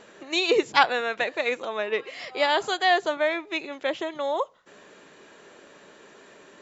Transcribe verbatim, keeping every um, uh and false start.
knee is up and my backpack is on my leg ya so that was a very big impression no